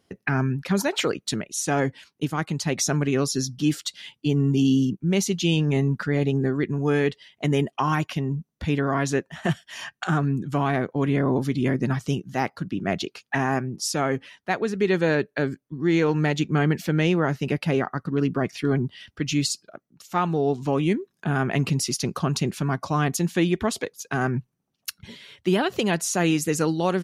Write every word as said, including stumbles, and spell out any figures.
um, comes naturally to me. So if I can take somebody else's gift in the messaging and creating the written word, and then I can Peterize it um, via audio or video, then I think that could be magic. Um, so that was a bit of a, a real magic moment for me, where I think, okay, I could really break through and produce far more volume um, and consistent content for my clients and for your prospects. Um, the other thing I'd say is there's a lot of